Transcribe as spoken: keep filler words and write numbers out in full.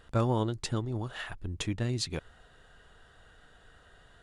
Go on and tell me what happened two days ago.